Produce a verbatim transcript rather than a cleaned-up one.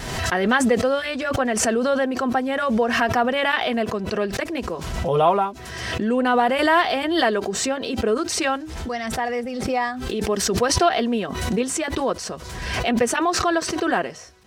Además de todo ello, con el saludo de mi compañero Borja Cabrera en el control técnico. Hola, hola. Luna Varela en la locución y producción. Buenas tardes, Dilcia. Y por supuesto el mío, Dilcia Tuozzo. Empezamos con los titulares.